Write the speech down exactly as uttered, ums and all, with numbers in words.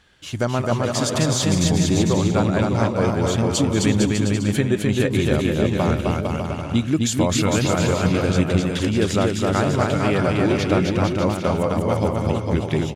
Wenn man am Existenzminimum lebe und dann ein paar Euros hinzugewinne, findet mich der Edelbahn. Die Glücksforscherin an der Universität Trier sagt, rein materieller Wohlstand macht auf Dauer überhaupt nicht glücklich.